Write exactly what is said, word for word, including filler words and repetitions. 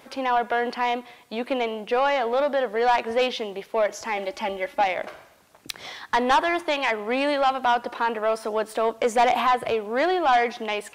fifteen hour burn time, you can enjoy a little bit of relaxation before it's time to tend your fire. Another thing I really love about the Ponderosa wood stove is that it has a really large, nice